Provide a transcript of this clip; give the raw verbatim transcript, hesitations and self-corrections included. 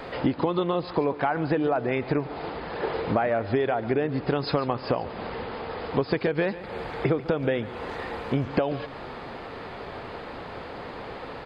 E quando nós colocarmos ele lá dentro, vai haver a grande transformação. Você quer ver? Eu também. Então,